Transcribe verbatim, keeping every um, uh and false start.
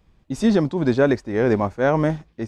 Ici, je me trouve déjà à l'extérieur de ma ferme et